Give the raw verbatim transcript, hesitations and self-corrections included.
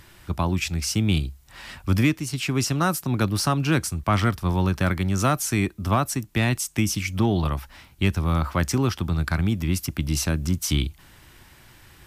благополучных семей. В две тысячи восемнадцатом году сам Джексон пожертвовал этой организации двадцать пять тысяч долларов, и этого хватило, чтобы накормить двести пятьдесят детей.